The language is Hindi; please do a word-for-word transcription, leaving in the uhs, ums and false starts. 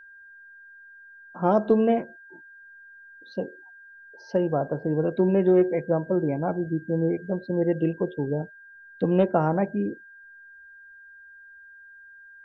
हाँ तुमने सही, सही बात है, सही बात है। तुमने जो एक एग्जांपल दिया ना अभी बीच में, एकदम से मेरे दिल को छू गया। तुमने कहा ना कि